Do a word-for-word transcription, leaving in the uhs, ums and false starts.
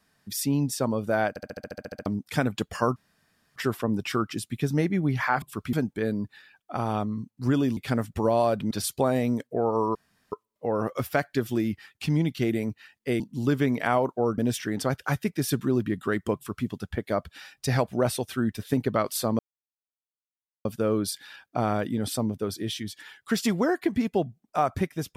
we've seen some of that um, kind of departure from the church is because maybe we have for people haven't been um, really kind of broad displaying or or effectively communicating a living out or ministry. And so I, th- I think this would really be a great book for people to pick up, to help wrestle through, to think about some of those, uh, you know, some of those issues. Christy, where can people uh, pick this book